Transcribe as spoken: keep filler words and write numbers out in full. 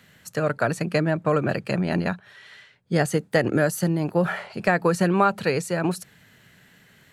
sitten orgaanisen kemian, polymerikemian ja, ja sitten myös sen niin kuin ikään kuin sen matriisin. Ja musta